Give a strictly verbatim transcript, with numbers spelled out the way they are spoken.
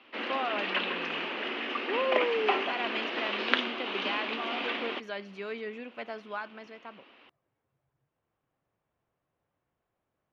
Fone. Uh, parabéns pra mim, muito obrigada. A gente ficou com o episódio de hoje. Eu juro que vai estar zoado, mas vai estar bom.